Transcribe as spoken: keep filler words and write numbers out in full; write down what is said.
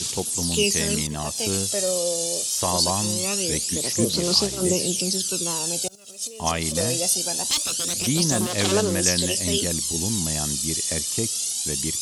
toplumun teminatı sağlam ve güçlü bir ailedir. Aile, dinen evlenmelerine engel bulunmayan bir erkek ve bir